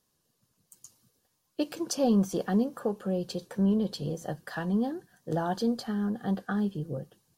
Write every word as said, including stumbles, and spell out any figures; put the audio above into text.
It contains the unincorporated communities of Cunningham, Lardintown, and Ivywood.